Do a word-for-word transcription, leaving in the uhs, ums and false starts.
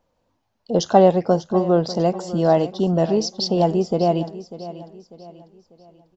Euskal Herriko futbol selekzioarekin, berriz, sei aldiz ere aritu.